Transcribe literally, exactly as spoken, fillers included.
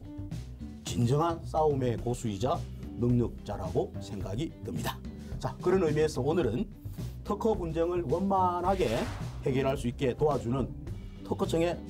진정한 싸움의 고수이자 능력자라고 생각이 듭니다. 자, 그런 의미에서 오늘은 특허 분쟁을 원만하게 해결할 수 있게 도와주는 특허청의